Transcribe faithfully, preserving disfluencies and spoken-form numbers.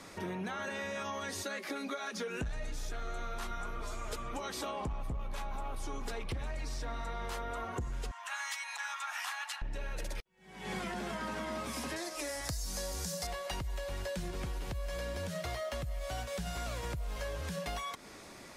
And now they always say congratulations. Work so hard, forgot how to vacation. They ain't never had to dedicate.